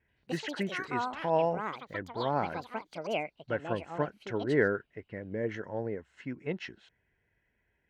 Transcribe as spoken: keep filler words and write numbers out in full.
This creature is tall and broad, but from front to rear, it can measure only a few inches.